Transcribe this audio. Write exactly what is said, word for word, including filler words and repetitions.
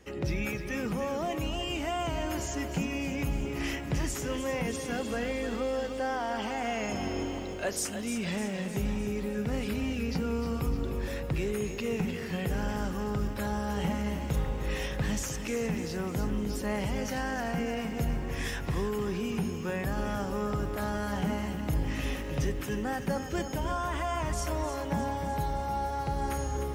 जीत होनी है उसकी जिसमें सब्र होता है, असली है वीर वही जो गिर के खड़ा होता है। हंस के जो गम सह जाए वो ही बड़ा होता है। जितना तपता है सोना